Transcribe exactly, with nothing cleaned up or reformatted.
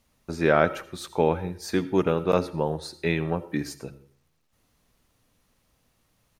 Asiáticos correm segurando as mãos em uma pista.